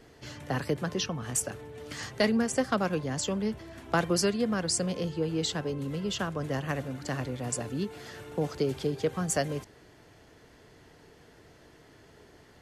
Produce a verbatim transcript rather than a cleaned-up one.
در خدمت شما هستم. در این بسته خبرهایی از جمله برگزاری مراسم احیای شب نیمه شعبان در حرم مطهر رضوی، پخت کیک پانصد متر